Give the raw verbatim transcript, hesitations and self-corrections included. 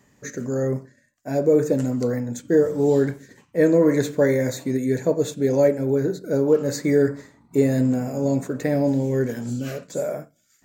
to grow, uh, both in number and in spirit, Lord. And Lord, we just pray, ask you that you would help us to be a light and a witness here in uh, Longford Town, Lord, and that uh,